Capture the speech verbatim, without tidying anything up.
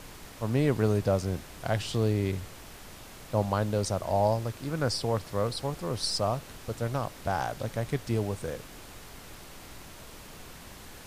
For me, it really doesn't. Actually, don't mind those at all. Like, even a sore throat. Sore throats suck, but they're not bad. Like, I could deal with it.